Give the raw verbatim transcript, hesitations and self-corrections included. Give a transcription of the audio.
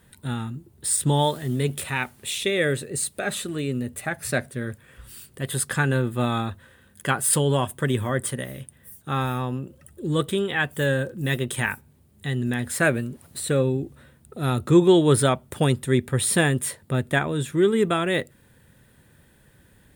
um, small and mid-cap shares, especially in the tech sector, that just kind of uh, got sold off pretty hard today. Um, looking at the mega cap and the Mag seven, so uh, Google was up zero point three percent, but that was really about it.